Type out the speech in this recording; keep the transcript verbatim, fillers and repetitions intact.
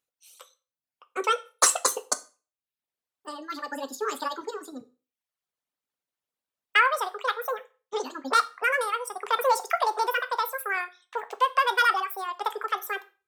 Antoine euh, Moi j'aimerais poser la question, est-ce qu'elle avait compris la consigne? Ah oui, j'avais compris la consigne. Oui, j'ai compris. Mais, non, non, mais oui, j'avais compris la consigne, mais je trouve que les, les deux interprétations sont, euh, pour, pour, peuvent être valables, alors c'est euh, peut-être une contradiction